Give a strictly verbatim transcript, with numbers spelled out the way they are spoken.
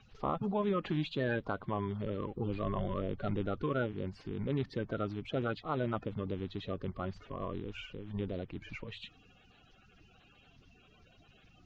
W głowie oczywiście tak mam ułożoną kandydaturę, więc no nie chcę teraz wyprzedzać, ale na pewno dowiecie się o tym Państwo już w niedalekiej przyszłości.